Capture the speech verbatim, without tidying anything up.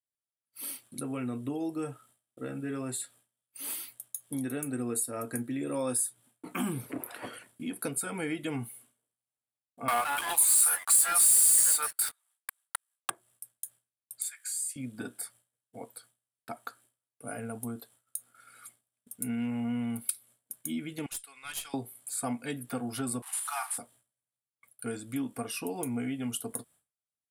довольно долго рендерилось. Не рендерилось, а компилировалось. И в конце мы видим successed, succeeded. Вот так правильно будет. И видим, что начал сам эдитор уже запускаться. То есть билд прошел, и мы видим, что